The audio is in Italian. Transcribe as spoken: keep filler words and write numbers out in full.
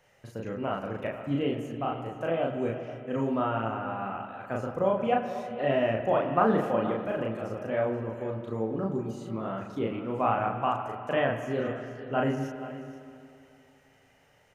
questa giornata, perché Firenze batte tre a due Roma a casa propria, eh, poi Valle Foglia perde in casa tre a uno contro una buonissima Chieri, Novara batte tre a zero la Resistenza.